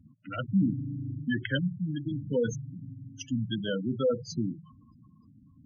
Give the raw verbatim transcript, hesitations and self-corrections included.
Natürlich, wir kämpfen mit den Fäusten, stimmte der Ritter zu.